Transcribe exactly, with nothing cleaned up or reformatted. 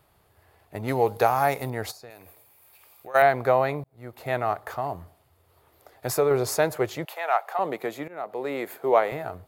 and you will die in your sin. Where I am going, you cannot come. And so there's a sense which you cannot come because you do not believe who I am.